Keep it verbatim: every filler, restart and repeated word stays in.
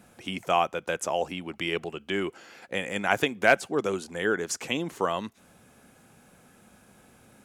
he thought that that's all he would be able to do. And, and I think that's where those narratives came from.